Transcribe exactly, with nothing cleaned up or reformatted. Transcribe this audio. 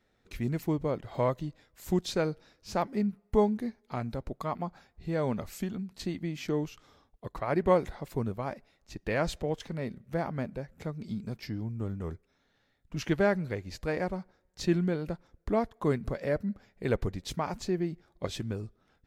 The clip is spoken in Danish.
kvindefodbold, hockey, futsal samt en bunke andre programmer herunder film, tv-shows og Kvartibold har fundet vej til deres sportskanal hver mandag kl. enogtyve nul nul. Du skal hverken registrere dig, tilmelde dig, blot gå ind på appen eller på dit smart-tv og se med.